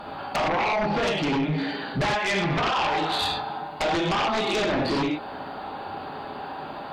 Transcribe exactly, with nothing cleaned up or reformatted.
a wrong thinking that invites a demonic entity